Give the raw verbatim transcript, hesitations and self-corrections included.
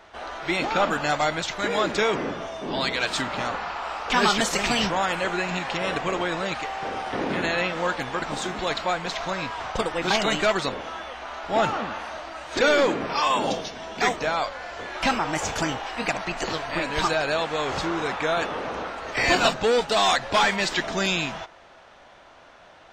Being covered now by Mister Clean, one, two. Only got a two count. Come on, Mister Clean. Trying everything he can to put away Link. And that ain't working. Vertical suplex by Mister Clean. Put away Mister Clean covers him. One, two. Oh, kicked out. Come on, Mister Clean. You got to beat the little green. And there's pump. That elbow to the gut. And the bulldog by Mister Clean.